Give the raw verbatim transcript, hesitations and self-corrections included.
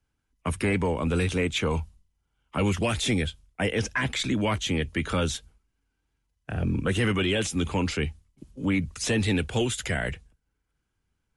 of Gaybo on the Late Late Show. I was watching it. I was actually watching it because, um, like everybody else in the country, we'd sent in a postcard